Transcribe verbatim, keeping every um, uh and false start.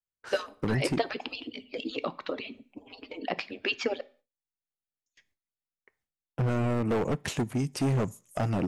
بالظبط. ولا انت؟ انت بتميل لايه اكتر؟ يعني بتميل للاكل البيتي ولا؟ آه لو اكل بيتي هب انا